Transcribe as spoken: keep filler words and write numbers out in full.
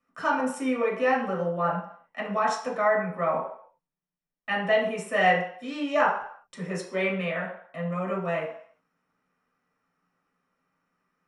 "Come and see you again, little one, and watch the garden grow." And then he said, "Yee up," to his gray mare and rode away.